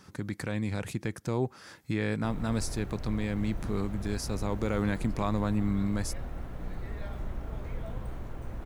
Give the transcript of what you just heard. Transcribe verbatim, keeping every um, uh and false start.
keby krajinných architektov. Je, na, na meste potom je em í pé, kde sa zaoberajú nejakým plánovaním mest.